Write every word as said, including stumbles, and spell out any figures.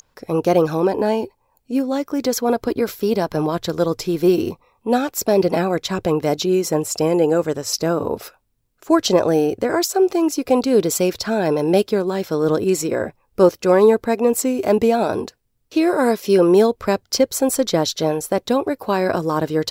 and getting home at night, you likely just want to put your feet up and watch a little T V, not spend an hour chopping veggies and standing over the stove. Fortunately, there are some things you can do to save time and make your life a little easier, both during your pregnancy and beyond. Here are a few meal prep tips and suggestions that don't require a lot of your